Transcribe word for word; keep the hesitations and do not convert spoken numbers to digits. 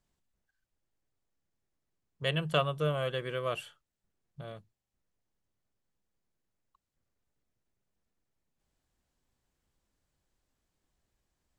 Benim tanıdığım öyle biri var. Evet.